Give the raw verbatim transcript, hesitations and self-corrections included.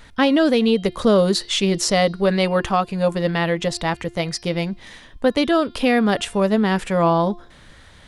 "I know they need the clothes," she had said when they were talking over the matter just after Thanksgiving, "but they don't care much for them after all."